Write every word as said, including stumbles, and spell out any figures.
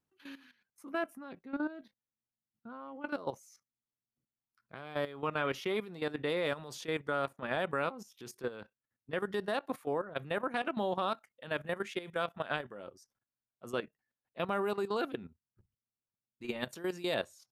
So that's not good. Uh, what else? I when I was shaving the other day, I almost shaved off my eyebrows. Just to, never did that before. I've never had a mohawk, and I've never shaved off my eyebrows. I was like, am I really living? The answer is yes.